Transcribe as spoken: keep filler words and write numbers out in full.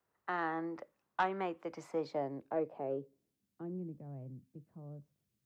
And I made the decision, okay, I'm going to go in because